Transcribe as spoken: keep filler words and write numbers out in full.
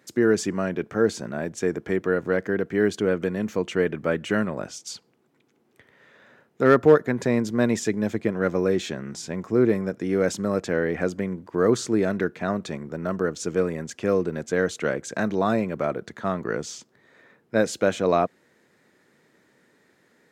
conspiracy-minded person, I'd say the paper of record appears to have been infiltrated by journalists. The report contains many significant revelations, including that the U S military has been grossly undercounting the number of civilians killed in its airstrikes and lying about it to Congress, that special ops